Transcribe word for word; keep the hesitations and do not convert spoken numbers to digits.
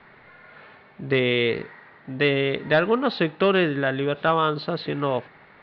de, de, de algunos sectores de La Libertad Avanza, siendo